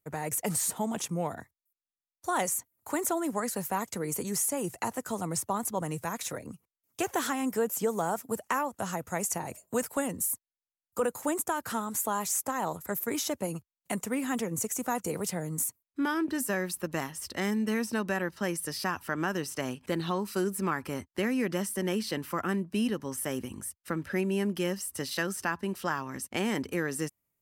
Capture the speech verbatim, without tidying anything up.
bags, and so much more. Plus, Quince only works with factories that use safe, ethical, and responsible manufacturing. Get the high-end goods you'll love without the high price tag with Quince. Go to quince.com slash style for free shipping and three sixty-five day returns. Mom deserves the best, and there's no better place to shop for Mother's Day than Whole Foods Market. They're your destination for unbeatable savings, from premium gifts to show-stopping flowers and irresistible.